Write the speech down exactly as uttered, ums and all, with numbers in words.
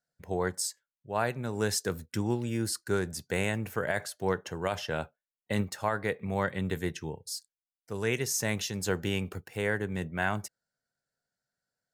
imports widen a list of dual-use goods banned for export to Russia and target more individuals. The latest sanctions are being prepared amid mounting